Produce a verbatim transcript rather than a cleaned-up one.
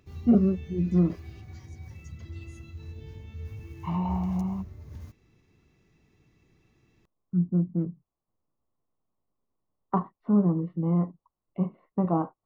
うんうんうんうん。へえ。うんうんうん。あ、そうなんですね。え、なんか